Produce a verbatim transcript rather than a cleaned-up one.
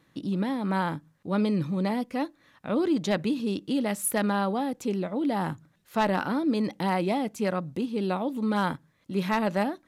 إماما، ومن هناك عرج به إلى السماوات العلى فرأى من آيات ربه العظمى. لهذا